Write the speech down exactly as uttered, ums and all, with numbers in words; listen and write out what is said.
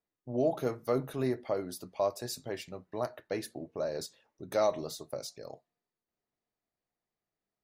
Walker vocally opposed the participation of black baseball players regardless of their skill.